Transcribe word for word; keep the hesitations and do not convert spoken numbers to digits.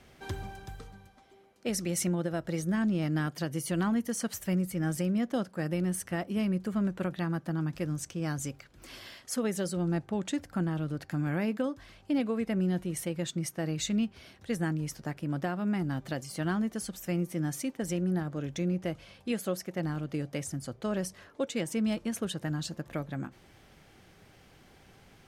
Ес Би Ес им одава признание на традиционалните собственици на земјата, од која денеска ја емитуваме програмата на македонски јазик. Со ова изразуваме почит кон народот Камарегл и неговите минати и сегашни старешини. Признание исто така им одаваме на традиционалните собственици на сите земји на абориджините и островските народи од Теснецот Торес, од чија земја ја слушате нашата програма.